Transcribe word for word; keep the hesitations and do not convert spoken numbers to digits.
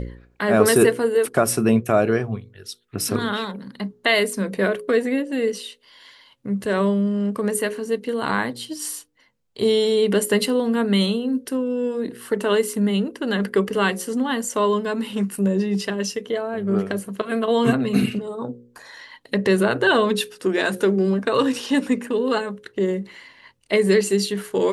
Aí eu É, comecei a você fazer. ficar sedentário é ruim mesmo pra saúde. Não, é péssimo, é a pior coisa que existe. Então, comecei a fazer pilates e bastante alongamento, fortalecimento, né? Porque o pilates não é só alongamento, né? A gente acha que, ah, vou ficar Aham. só fazendo alongamento. Não. É pesadão, tipo, tu gasta alguma caloria naquilo lá, porque é exercício de força.